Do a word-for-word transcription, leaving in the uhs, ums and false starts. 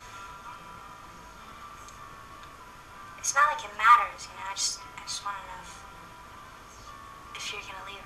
It's not like it matters, you know, I just, I just want to know if, if you're gonna leave